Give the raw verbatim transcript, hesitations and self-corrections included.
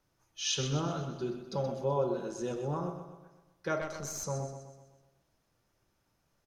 Chemin de Tanvol, zéro un, quatre cents.